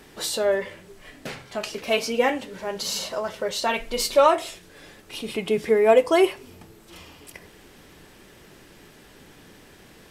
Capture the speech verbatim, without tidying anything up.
So touch the case again to prevent electrostatic discharge, which you should do periodically.